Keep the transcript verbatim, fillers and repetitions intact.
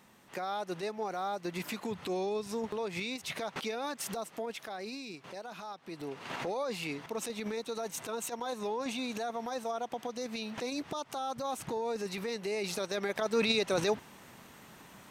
demorado, dificultoso, logística, que antes das pontes cair era rápido. Hoje, o procedimento da distância é mais longe e leva mais hora para poder vir. Tem empatado as coisas de vender, de trazer a mercadoria, trazer o